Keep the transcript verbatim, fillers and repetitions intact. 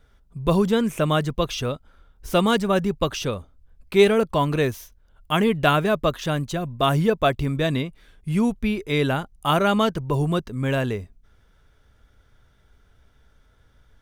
बहुजन समाज पक्ष, समाजवादी पक्ष, केरळ काँग्रेस आणि डाव्या पक्षांच्या बाह्य पाठिंब्याने यू.पी.ए.ला आरामात बहुमत मिळाले.